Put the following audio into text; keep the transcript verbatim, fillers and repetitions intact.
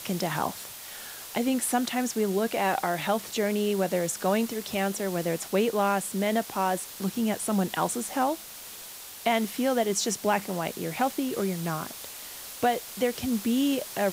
into health. I think sometimes we look at our health journey, whether it's going through cancer, whether it's weight loss, menopause, looking at someone else's health, and feel that it's just black and white. You're healthy or you're not. But there can be a